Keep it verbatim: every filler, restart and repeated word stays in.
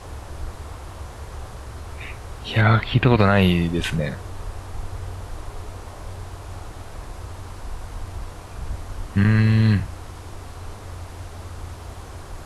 いやー、聞いたことないですね。うーん。